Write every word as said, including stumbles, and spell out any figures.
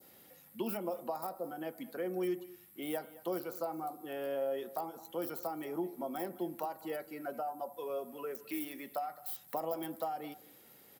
Дуже багато мене підтримують, і як той же саме, там той же самий рух «Моментум», партія, які недавно були в Києві, так, парламентарії.